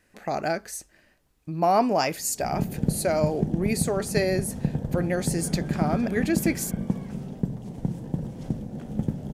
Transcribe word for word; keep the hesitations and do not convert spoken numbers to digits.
products, mom life stuff, so resources for nurses to come. We're just ex-